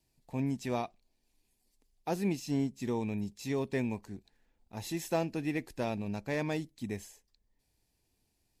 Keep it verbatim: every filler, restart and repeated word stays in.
こんにちは。安住紳一郎の日曜天国、アシスタントディレクターの中山一輝です。